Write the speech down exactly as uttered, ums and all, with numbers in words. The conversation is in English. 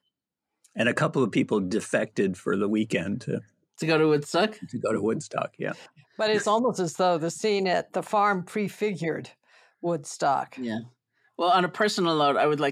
And a couple of people defected for the weekend to, to go to Woodstock. To go to Woodstock, yeah. But it's almost as though the scene at the farm prefigured Woodstock. Yeah. Well, on a personal note, I would like